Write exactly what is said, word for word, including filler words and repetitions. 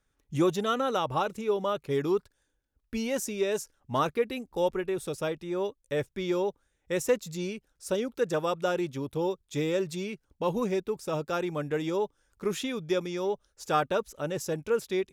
યોજનાના લાભાર્થીઓમાં ખેડૂત, PACS, marketing cooperative સોસાયટીઓ FPO, SHG, સંયુક્ત જવાબદારી જૂથો જેએલજી, બહુહેતુક સહકારી મંડળીઓ, કૃષિ ઉદ્યમીઓ, સ્ટાર્ટઅપ્સ અને સેન્ટ્રલ સ્ટેટ